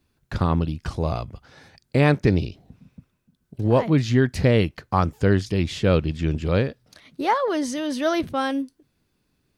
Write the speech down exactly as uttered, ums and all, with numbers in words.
Comedy Club. Anthony, what Hi. was your take on Thursday's show? Did you enjoy it? Yeah, it was. It was really fun.